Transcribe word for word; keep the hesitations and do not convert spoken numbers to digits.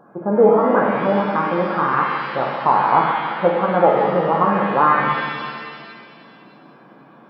ดิฉันดูห้องใหม่ให้นะคะคุณลูกค้าเดี๋ยวขอเช็คความระบบนิดนึงว่าห้องไหนว่าง